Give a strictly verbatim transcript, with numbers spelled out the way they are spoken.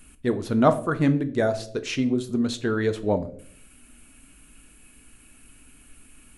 It was enough for him to guess that she was the mysterious woman.